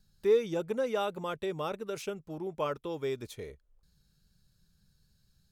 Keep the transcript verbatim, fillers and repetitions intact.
તે યજ્ઞયાગ માટે માર્ગદર્શન પૂરું પાડતો વેદ છે.